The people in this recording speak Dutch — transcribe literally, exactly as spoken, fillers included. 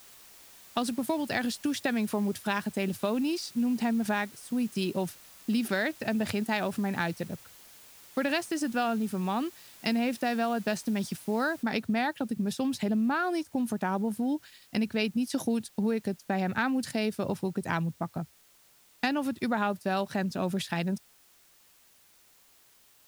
Als ik bijvoorbeeld ergens toestemming voor moet vragen telefonisch, noemt hij me vaak sweetie of lieverd en begint hij over mijn uiterlijk. Voor de rest is het wel een lieve man en heeft hij wel het beste met je voor, maar ik merk dat ik me soms helemaal niet comfortabel voel en ik weet niet zo goed hoe ik het bij hem aan moet geven of hoe ik het aan moet pakken. En of het überhaupt wel grensoverschrijdend